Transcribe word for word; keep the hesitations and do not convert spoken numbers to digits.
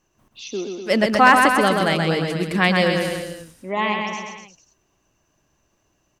In the classic love language, we kind of right.